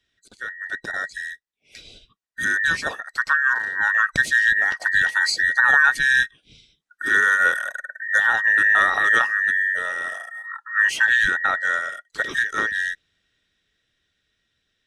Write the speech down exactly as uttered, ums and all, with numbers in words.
التي يجب التطور والنتيجة المنطقية الحسية تعرفي نوع من نوع من عنصرية بعد ترغيب